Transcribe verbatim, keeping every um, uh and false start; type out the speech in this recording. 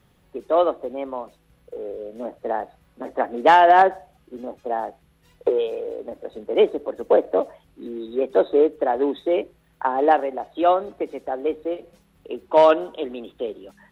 que todos tenemos eh, nuestras nuestras miradas y nuestras eh, nuestros intereses, por supuesto, y esto se traduce a la relación que se establece eh, con el Ministerio.